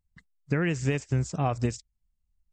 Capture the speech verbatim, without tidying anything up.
the resistance of this